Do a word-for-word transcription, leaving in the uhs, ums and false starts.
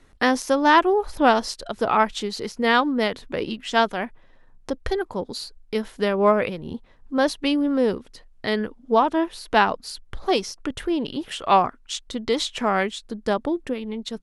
As the lateral thrust of the arches is now met by each other, the pinnacles, if there were any, must be removed, and water spouts placed between each arch to discharge the double drainage of